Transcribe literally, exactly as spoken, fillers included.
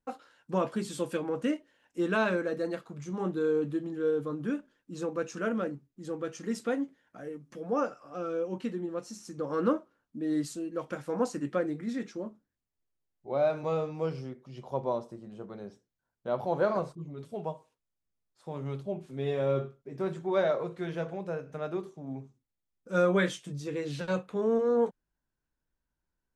Bon, après, ils se sont fait remonter. Et là, euh, la dernière Coupe du Monde euh, deux mille vingt-deux, ils ont battu l'Allemagne. Ils ont battu l'Espagne. Euh, Pour moi, euh, ok, deux mille vingt-six, c'est dans un an, mais ce- leur performance, elle n'est pas à négliger, tu vois. Ouais, moi, moi je j'y crois pas, hein, cette équipe japonaise. Mais après, on verra, hein, si je me trompe. Hein. Si je me trompe. Mais, euh, et toi, du coup, ouais, autre que Japon, t'as- t'en as d'autres ou... Euh, ouais, je te dirais Japon.